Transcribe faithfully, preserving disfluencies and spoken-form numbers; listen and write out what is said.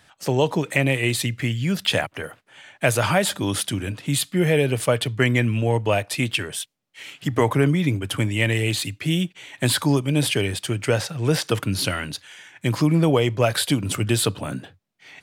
of the local N double A C P youth chapter. As a high school student, he spearheaded a fight to bring in more black teachers. He brokered a meeting between the N double A C P and school administrators to address a list of concerns, including the way black students were disciplined.